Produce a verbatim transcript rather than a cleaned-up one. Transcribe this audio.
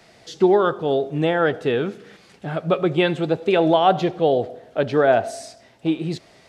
historical narrative, uh, but begins with a theological address. He, he's